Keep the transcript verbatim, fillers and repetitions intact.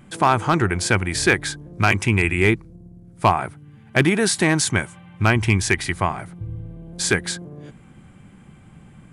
five hundred seventy-six, nineteen eighty-eight. five. Adidas Stan Smith, nineteen sixty-five. six.